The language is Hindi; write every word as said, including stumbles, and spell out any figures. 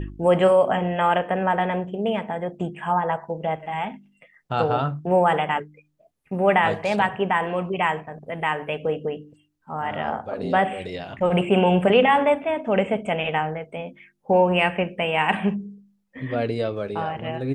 वो जो अ, नवरत्न वाला नमकीन नहीं आता, जो तीखा वाला खूब रहता है, हाँ तो हाँ। वो वाला डालते हैं, वो डालते हैं। अच्छा। बाकी दाल मोठ भी डाल सकते डालते हैं कोई कोई। और हाँ, अ, बढ़िया बस बढ़िया। थोड़ी सी मूंगफली डाल देते हैं, थोड़े से चने डाल देते हैं, हो गया फिर तैयार। बढ़िया बढ़िया, और मतलब कि